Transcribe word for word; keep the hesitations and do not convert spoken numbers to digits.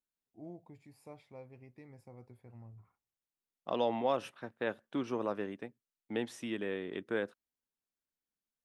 ou que tu saches la vérité, mais ça va te faire mal? Alors moi, je préfère toujours la vérité, même si elle est elle peut être